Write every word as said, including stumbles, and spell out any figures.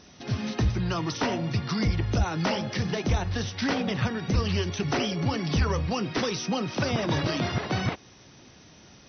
Phenomenal song degree to find me, cause I got this dream and one hundred billion to be. One Europe, one place, one family.